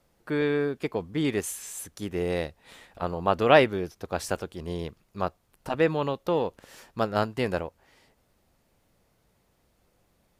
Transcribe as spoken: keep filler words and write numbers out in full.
僕結構ビール好きで、あの、まあ、ドライブとかした時に、まあ、食べ物と、まあ、なんて言うんだろう。